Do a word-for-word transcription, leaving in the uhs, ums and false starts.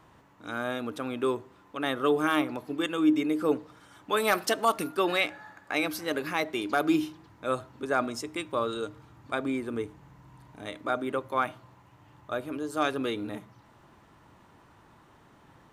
Đấy, một trăm nghìn đô. Con này row hai mà không biết nó uy tín hay không. Mỗi anh em chatbot thành công ấy, anh em sẽ nhận được hai tỷ Barbie. Ờ, bây giờ mình sẽ kích vào Barbie cho mình. Đấy, Barbie Dogecoin. Rồi anh em sẽ soi cho mình này.